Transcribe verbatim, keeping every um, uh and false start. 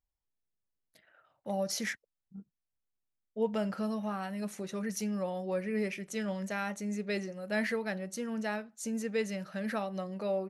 哦，其实我本科的话，那个辅修是金融，我这个也是金融加经济背景的，但是我感觉金融加经济背景很少能够